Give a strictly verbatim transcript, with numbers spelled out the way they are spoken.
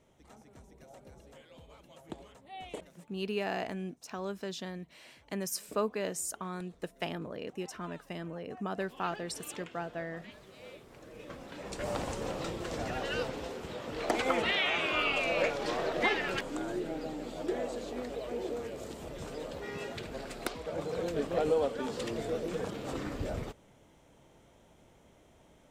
Media and television and this focus on the family, the atomic family, mother, father, sister, brother.